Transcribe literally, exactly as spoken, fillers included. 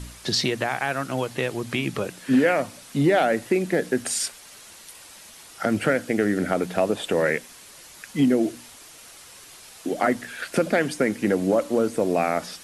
to see it. I don't know what that would be, but yeah, yeah, I think it's. I'm trying to think of even how to tell the story. You know, I sometimes think, you know, what was the last